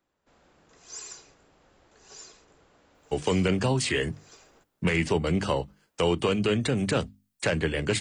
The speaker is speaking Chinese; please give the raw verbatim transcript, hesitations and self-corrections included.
风灯高悬，每座门口都端端正正站着两个